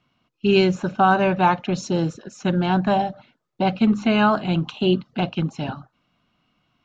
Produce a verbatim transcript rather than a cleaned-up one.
He is the father of actresses Samantha Beckinsale and Kate Beckinsale.